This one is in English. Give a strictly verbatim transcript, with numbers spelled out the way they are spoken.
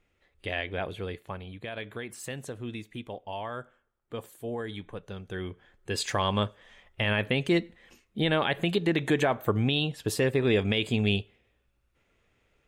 gag. That was really funny. You got a great sense of who these people are before you put them through this trauma. And I think it, you know, I think it did a good job for me specifically of making me